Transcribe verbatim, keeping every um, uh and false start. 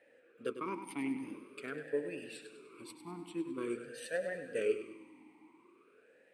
The Pathfinder Camporese was sponsored by the Seventh Day.